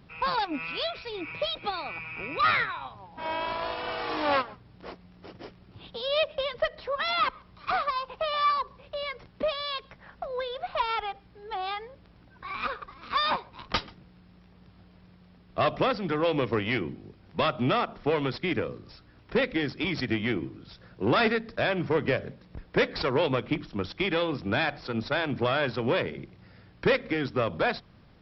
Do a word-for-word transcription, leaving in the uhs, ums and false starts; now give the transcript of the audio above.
full of juicy people. Wow! It's a trap! Help! It's Pick! We've had it, men. A pleasant aroma for you, but not for mosquitoes. Pick is easy to use. Light it and forget it. Pick's aroma keeps mosquitoes, gnats, and sandflies away. Pick is the best